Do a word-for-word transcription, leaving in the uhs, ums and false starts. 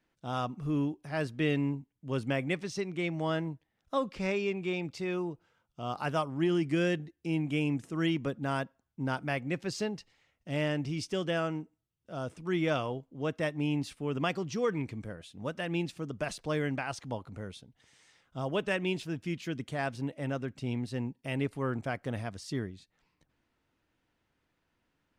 um, who has been, was magnificent in game one, okay in game two. Uh, I thought really good in game three, but not, not magnificent. And he's still down uh, three oh. What that means for the Michael Jordan comparison, what that means for the best player in basketball comparison, uh, what that means for the future of the Cavs and, and other teams, and, and if we're in fact going to have a series.